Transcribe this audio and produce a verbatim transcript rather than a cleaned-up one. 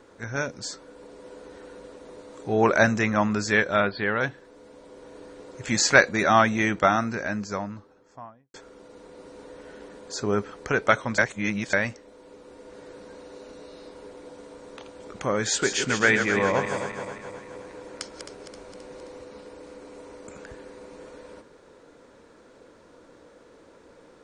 gigahertz, all ending on the zero, uh, zero. If you select the R U band, it ends on five. So we'll put it back on U K by switching the radio off.